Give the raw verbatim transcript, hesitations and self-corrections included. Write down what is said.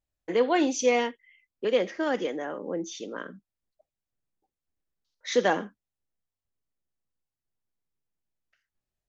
得问一些有点特点的问题嘛。是的。